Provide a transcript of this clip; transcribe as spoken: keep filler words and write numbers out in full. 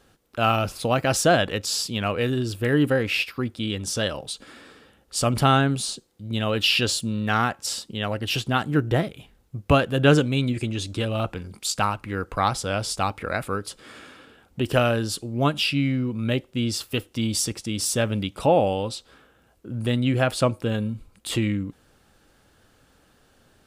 Uh, so like I said, it's, you know, it is very, very streaky in sales. Sometimes, you know, it's just not, you know, like it's just not your day, but that doesn't mean you can just give up and stop your process, stop your efforts, because once you make these fifty, sixty, seventy calls, then you have something to